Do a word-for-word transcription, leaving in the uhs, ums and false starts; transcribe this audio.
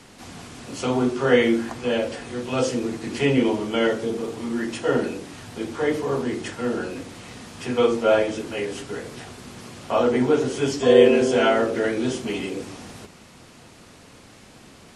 And so we pray that your blessing would continue on America, but we return. We pray for a return to those values that made us great. Father, be with us this day and this hour during this meeting.